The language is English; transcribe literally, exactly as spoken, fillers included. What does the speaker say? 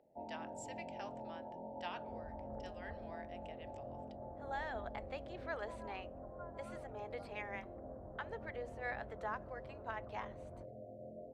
dot civic health month dot org to learn more and get involved. Hello, and thank you for listening. This is Amanda Tarrant. I'm the producer of the Doc Working Podcast.